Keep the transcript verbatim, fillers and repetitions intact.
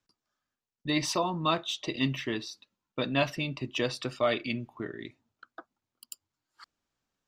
They saw much to interest, but nothing to justify inquiry.